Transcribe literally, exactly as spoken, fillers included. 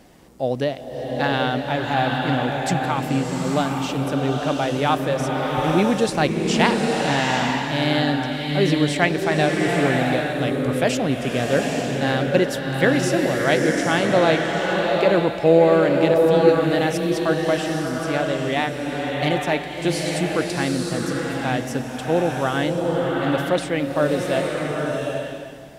all day. Um, I would have, you know, two coffees and a lunch, and somebody would come by the office, and we would just like chat. Um, and obviously, we're trying to find out if we were going to get like professionally together. Um, but it's very similar, right? You're trying to like get a rapport and get a feel, and then ask these hard questions and see how they react. And it's like just super time intensive. Uh, it's a total grind, and the frustrating part is that